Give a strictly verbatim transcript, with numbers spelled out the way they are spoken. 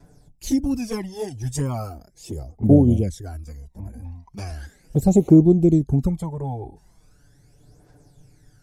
키보드 자리에 유재하 씨가, 고 네. 유재하 씨가 앉아 계셨단 말이에요. 네. 사실 그분들이 공통적으로